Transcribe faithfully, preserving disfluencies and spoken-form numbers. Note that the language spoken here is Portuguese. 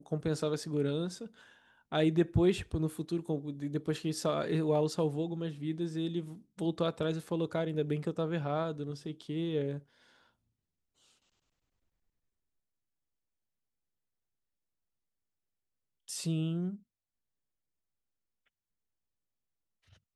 compensava a segurança. Aí depois, tipo, no futuro, com- depois que ele sa- o Halo salvou algumas vidas, ele voltou atrás e falou, cara, ainda bem que eu tava errado, não sei o quê. é. Sim,